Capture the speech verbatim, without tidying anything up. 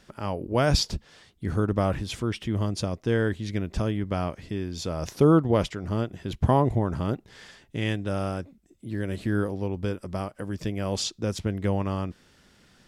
out west. You heard about his first two hunts out there. He's going to tell you about his uh, third Western hunt, his pronghorn hunt, and uh, you're going to hear a little bit about everything else that's been going on.